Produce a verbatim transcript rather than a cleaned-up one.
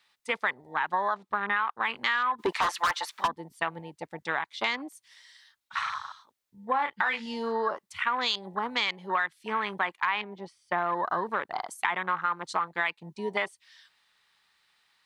different level of burnout right now because we're just pulled in so many different directions. What are you telling women who are feeling like, I'm just so over this? I don't know how much longer I can do this.